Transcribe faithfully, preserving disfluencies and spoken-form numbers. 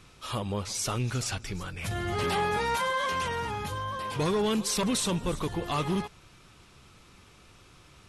हम सांग साथी माने भगवान सबु संपर्क को आगु